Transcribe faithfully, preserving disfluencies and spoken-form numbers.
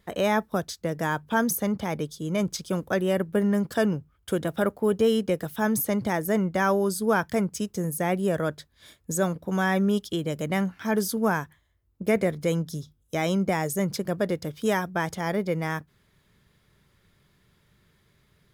Airport daga Farm Center da ke nan cikin ƙwaryar birnin Kano. To da farko dai daga Farm Center zan dawo zuwa kan titin Zaria Road, zan kuma miƙe daga nan har zuwa Gadar Dangi, yayin da zan ci gaba da tafiya ba tare da na